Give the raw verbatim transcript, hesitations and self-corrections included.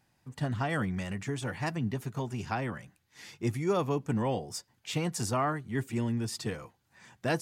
ten hiring managers are having difficulty hiring. If you have open roles, chances are you're feeling this too. That's